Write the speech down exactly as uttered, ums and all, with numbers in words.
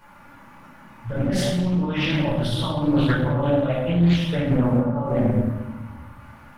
The Mexican version of the song was recorded by English singer Owen.